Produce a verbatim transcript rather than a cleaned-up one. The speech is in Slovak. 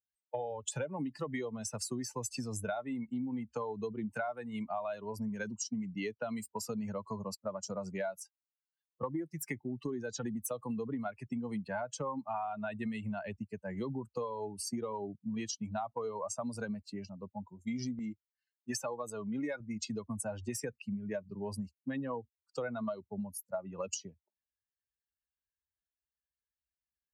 O črevnom mikrobióme sa v súvislosti so zdravím, imunitou, dobrým trávením, ale aj rôznymi redukčnými dietami v posledných rokoch rozpráva čoraz viac. Probiotické kultúry začali byť celkom dobrým marketingovým ťahačom a nájdeme ich na etiketách jogurtov, syrov, mliečnych nápojov a samozrejme tiež na doplnkoch výživy, kde sa uvádzajú miliardy či dokonca až desiatky miliard rôznych kmeňov, ktoré nám majú pomôcť tráviť lepšie.